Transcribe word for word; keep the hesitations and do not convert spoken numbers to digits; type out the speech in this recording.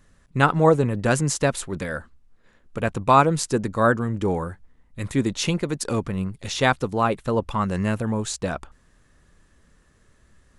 Not more than a dozen steps were there, but at the bottom stood the guardroom door, and through the chink of its opening a shaft of light fell upon the nethermost step.